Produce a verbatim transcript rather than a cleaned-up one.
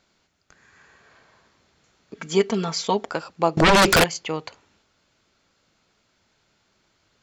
где то на сопках багульник растет